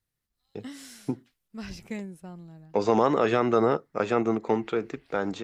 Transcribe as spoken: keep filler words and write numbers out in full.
Başka insanlara. O zaman ajandana, ajandanı kontrol edip bence